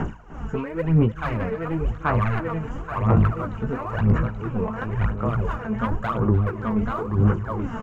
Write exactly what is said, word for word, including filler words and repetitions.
คือไม่ไม่ได้มีไข้อะไรไม่ได้มีไข้อะไรแต่ว่ารู้สึกมีหัวมีหัวก็เกาเกาดูเกาเกาดูเหมือนเกา